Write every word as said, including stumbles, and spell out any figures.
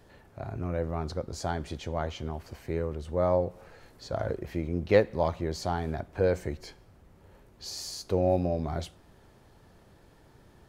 Uh, not everyone's got the same situation off the field as well. So if you can get, like you were saying, that perfect storm almost